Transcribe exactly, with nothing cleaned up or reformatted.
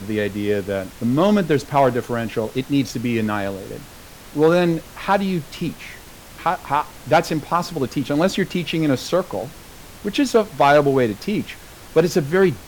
the idea that the moment there's power differential, it needs to be annihilated. Well, then how do you teach? How, how, that's impossible to teach unless you're teaching in a circle, which is a viable way to teach, but it's a very